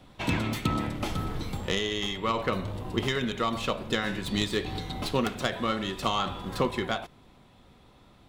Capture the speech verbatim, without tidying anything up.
Hey, welcome. We're here in the drum shop at Derringer's Music. Just wanted to take a moment of your time and talk to you about